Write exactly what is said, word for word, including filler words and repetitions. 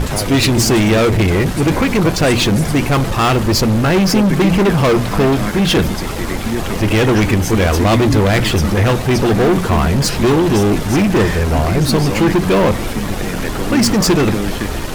Vision C E O here with a quick invitation to become part of this amazing beacon of hope called Vision. Together we can put our love into action to help people of all kinds build or rebuild their lives on the truth of God. Please consider the